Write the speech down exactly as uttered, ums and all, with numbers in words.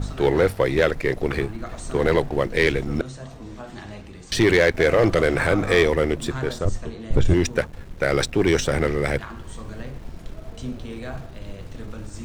tuon leffan jälkeen, kun he tuon elokuvan eilen. Siiri Äitejä Rantanen, hän ei ole nyt sitten sattuneesta syystä täällä studiossa, hänellä lähet